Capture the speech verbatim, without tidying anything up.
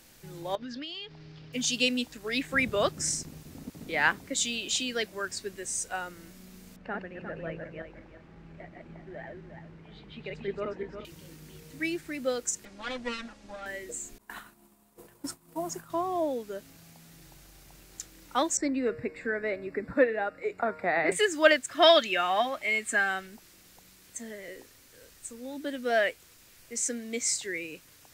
loves me, and she gave me three free books. Yeah. Because she, she, like, works with this, um, company that, like, like she gets free books. She gave me three free books, and one of them was, what was it called? I'll send you a picture of it, and you can put it up. It, okay. This is what it's called, y'all, and it's, um, it's a, it's a little bit of a, there's some mystery